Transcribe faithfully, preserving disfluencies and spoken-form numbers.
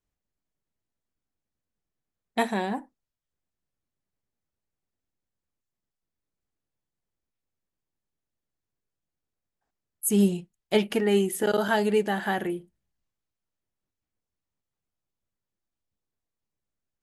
Ajá. Sí, el que le hizo Hagrid a Harry.